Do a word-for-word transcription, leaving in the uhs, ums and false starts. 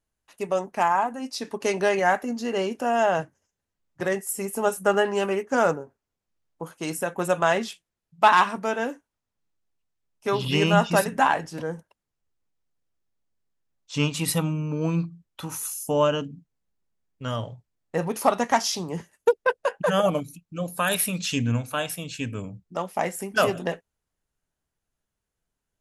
arquibancada e, tipo, quem ganhar tem direito a grandíssima cidadania americana. Porque isso é a coisa mais bárbara que eu vi na Gente, isso- atualidade, né? gente, isso é muito fora. Não. É muito fora da caixinha. Não, não, não faz sentido, não faz sentido. Não faz Não, sentido, né?